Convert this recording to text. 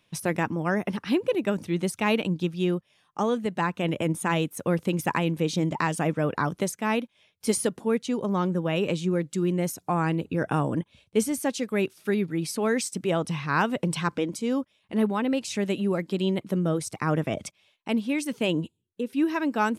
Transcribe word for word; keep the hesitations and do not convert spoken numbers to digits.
I got more. And I'm going to go through this guide and give you all of the back-end insights or things that I envisioned as I wrote out this guide to support you along the way as you are doing this on your own. This is such a great free resource to be able to have and tap into, and I want to make sure that you are getting the most out of it. And here's the thing. If you haven't gone